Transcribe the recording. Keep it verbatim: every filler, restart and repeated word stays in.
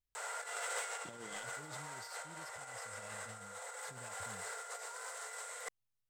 Oh yeah. It was one of the sweetest classes I've done to that point.